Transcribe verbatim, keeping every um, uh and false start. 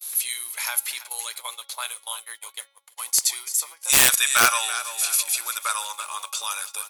if you have people like on the planet longer, you'll get more points too and stuff like that. Yeah, if they battle, if, if you win the battle on the on the planet, then